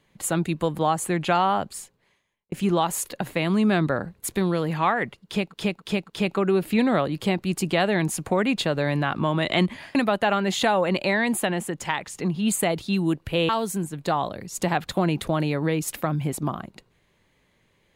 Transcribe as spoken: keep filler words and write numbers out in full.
Some people have lost their jobs. If you lost a family member, it's been really hard. You can't, can't, can't, can't go to a funeral. You can't be together and support each other in that moment. And about that on the show, and Aaron sent us a text, and he said he would pay thousands of dollars to have twenty twenty erased from his mind.